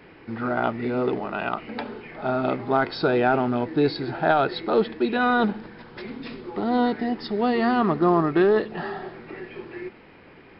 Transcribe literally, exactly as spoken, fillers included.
Drive the other one out. Uh, like I say, I don't know if this is how it's supposed to be done, but that's the way I'm going to do it.